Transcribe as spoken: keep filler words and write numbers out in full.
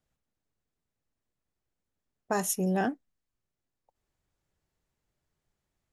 Fácil, ¿ah?